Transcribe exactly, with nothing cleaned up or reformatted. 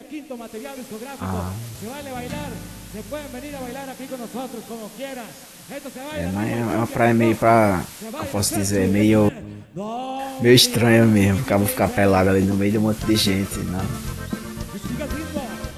Quinto material discográfico. Ah. Se vale bailar, se pueden venir a bailar aqui com nosotros como quieras. Esto se baila. É, mas é uma praia meio pra, eu posso dizer, meio, meio estranha mesmo. Acabo ficar pelado ali no meio de um monte de gente, né?